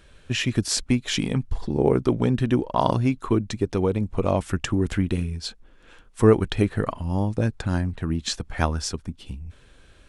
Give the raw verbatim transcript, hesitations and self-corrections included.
As she could speak, she implored the wind to do all he could to get the wedding put off for two or three days, for it would take her all that time to reach the palace of the king.